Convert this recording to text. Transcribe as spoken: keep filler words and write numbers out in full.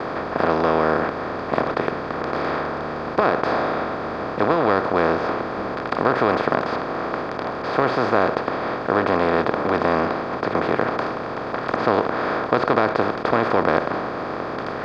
at a lower amplitude. But it will work with virtual instruments, sources that originated within the computer. So let's go back to twenty-four bit.